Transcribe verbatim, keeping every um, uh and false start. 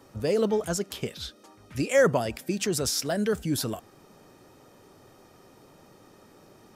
available as a kit. The Airbike features a slender fuselage